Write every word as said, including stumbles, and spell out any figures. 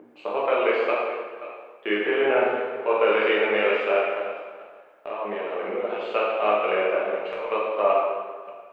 Sohotellista. Tyypillinen hotelli siinä mielessä, että aamiainen oli myöhässä. Ajattelin, että hän odottaa